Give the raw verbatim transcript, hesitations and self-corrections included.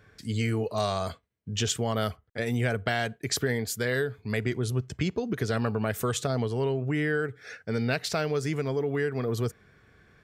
you uh, just want to, and you had a bad experience there. Maybe it was with the people, because I remember my first time was a little weird. And the next time was even a little weird when it was with